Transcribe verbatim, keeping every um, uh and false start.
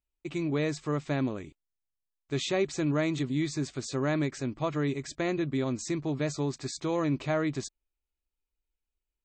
making wares for a family. The shapes and range of uses for ceramics and pottery expanded beyond simple vessels to store and carry to